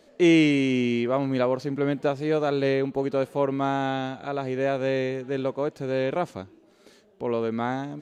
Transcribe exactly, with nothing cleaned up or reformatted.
Y vamos, mi labor simplemente ha sido darle un poquito de forma a las ideas de, del loco este de Rafa. Por lo demás,